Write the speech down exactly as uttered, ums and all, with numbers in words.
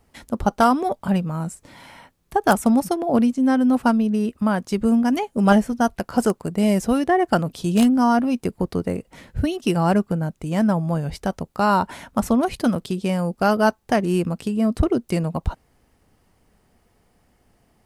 のパターンもあります。ただそもそもオリジナルのファミリー、まあ自分がね、生まれ育った家族で、そういう誰かの機嫌が悪いということで、雰囲気が悪くなって嫌な思いをしたとか、まあその人の機嫌を伺ったり、まあ機嫌を取るっていうのがパ